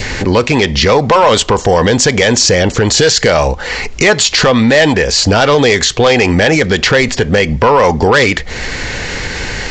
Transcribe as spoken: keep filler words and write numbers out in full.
looking at Joe Burrow's performance against San Francisco. It's tremendous, not only explaining many of the traits that make Burrow great,